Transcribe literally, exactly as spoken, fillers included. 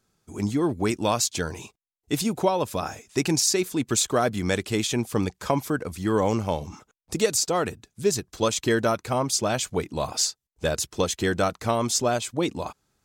in your weight loss journey. If you qualify, they can safely prescribe you medication from the comfort of your own home. To get started, visit plushcare.com slash weight loss. That's plushcare.com slash weight loss.